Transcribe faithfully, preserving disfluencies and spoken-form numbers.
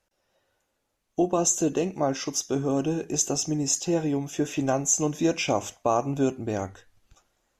Oberste Denkmalschutzbehörde ist das Ministerium für Finanzen und Wirtschaft Baden-Württemberg.